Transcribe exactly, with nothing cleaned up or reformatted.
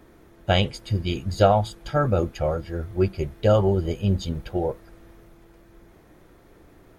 Thanks to the exhaust turbocharger we could double the engine torque.